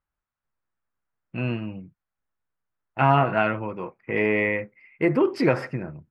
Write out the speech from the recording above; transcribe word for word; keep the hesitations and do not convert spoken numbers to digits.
うん。ああ、なるほど。へえ。え、どっちが好きなの？